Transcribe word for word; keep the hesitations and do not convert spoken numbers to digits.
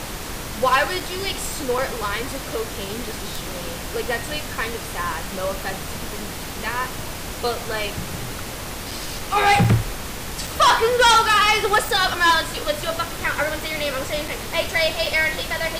Why would you, like, snort lines of cocaine just to stream? Like, that's, like, kind of sad. No offense to people who do that. But, like... Alright! Let's fucking go, guys! What's up? I'm Alex. Let's do a fucking count. Everyone say your name. I'm saying your name. Hey, Trey. Hey, Aaron. Hey, Feather. Hey,